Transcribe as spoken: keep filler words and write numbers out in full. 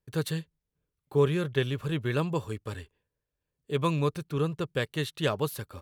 ଯଥାଯାଏ courier delivery ବିଳମ୍ବ ହୋଇପାରେ, ଏବଂ ମୋତେ ତୁରନ୍ତ ପ୍ୟାକେଜ୍‌ଟି ଆବଶ୍ୟକ।